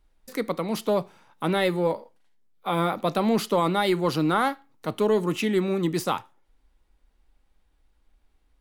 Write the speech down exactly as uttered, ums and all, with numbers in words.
потому что она его, потому что она его жена, которую вручили ему небеса.